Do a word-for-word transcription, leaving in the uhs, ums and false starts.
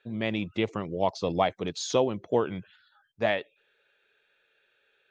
many different walks of life, but it's so important that